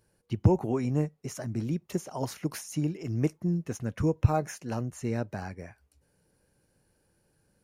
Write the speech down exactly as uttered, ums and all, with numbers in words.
Die Burgruine ist ein beliebtes Ausflugsziel inmitten des Naturparks Landseer Berge.